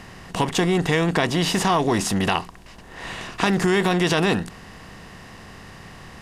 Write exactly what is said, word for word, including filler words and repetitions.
법적인 대응까지 시사하고 있습니다. 한 교회 관계자는